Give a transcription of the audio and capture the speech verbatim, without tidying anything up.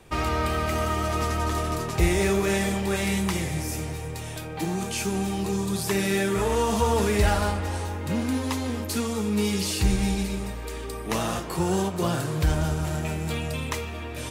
Ewe Mwenyezi, uchunguze roho ya mtumishi wako Bwana.